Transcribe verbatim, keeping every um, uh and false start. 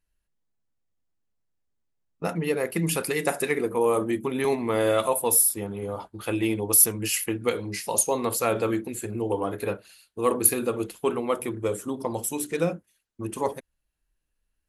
لا يعني اكيد مش هتلاقيه تحت رجلك، هو بيكون ليهم آه، قفص يعني مخلينه، بس مش في الب... مش في اسوان نفسها، ده بيكون في النوبه بعد كده. غرب سهيل ده بتدخل له مركب فلوكه مخصوص كده، بتروح